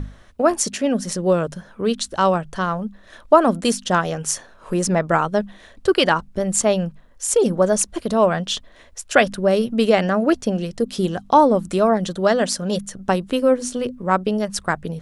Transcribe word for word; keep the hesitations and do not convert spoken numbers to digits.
When Citrinus' word reached our town, one of these giants, who is my brother, took it up and saying, "See what a specked orange," straightway began unwittingly to kill all of the orange dwellers on it by vigorously rubbing and scraping it.